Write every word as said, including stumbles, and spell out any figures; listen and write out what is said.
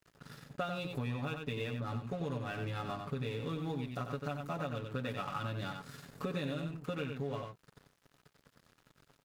땅이 고요할 때에 만풍으로 말미암아 그대의 의복이 따뜻한 까닭을 그대가 아느냐. 그대는 그를 도와